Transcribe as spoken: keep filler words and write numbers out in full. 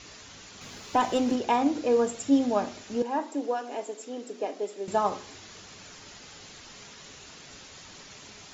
But in the end, it was teamwork. You have to work as a team to get this result.